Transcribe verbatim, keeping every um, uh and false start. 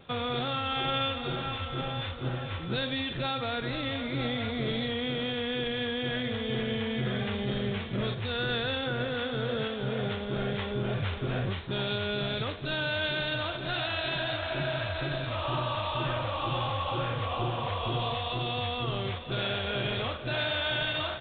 نبی خبری